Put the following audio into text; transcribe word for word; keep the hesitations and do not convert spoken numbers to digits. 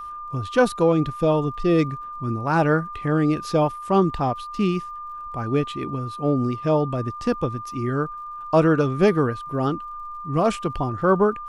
was just going to fell the pig when the latter, tearing itself from Top's teeth, by which it was only held by the tip of its ear, uttered a vigorous grunt, rushed upon Herbert,